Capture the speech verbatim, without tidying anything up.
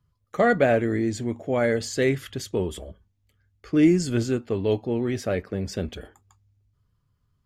Car batteries require safe disposal. Please visit the local recycling center.